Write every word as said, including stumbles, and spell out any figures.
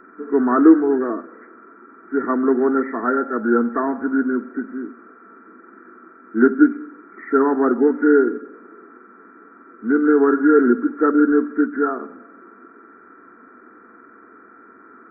को मालूम होगा कि हम लोगों ने सहायक अभियंताओं की भी नियुक्ति की, लिपिक सेवा वर्गों के निम्न वर्गीय लिपिक का भी नियुक्ति किया।